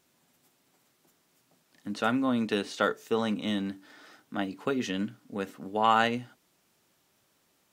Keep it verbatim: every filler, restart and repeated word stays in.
And so I'm going to start filling in my equation with y